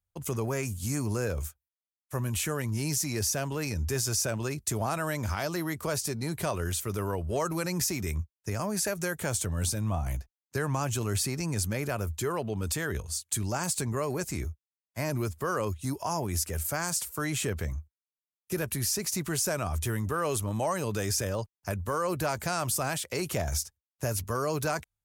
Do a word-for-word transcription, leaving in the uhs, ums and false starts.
for the way you live. From ensuring easy assembly and disassembly to honoring highly requested new colors for their award-winning seating, they always have their customers in mind. Their modular seating is made out of durable materials to last and grow with you. And with Burrow, you always get fast, free shipping. Get up to sixty percent off during Burrow's Memorial Day sale at burrow.com slash ACAST. That's burrow.com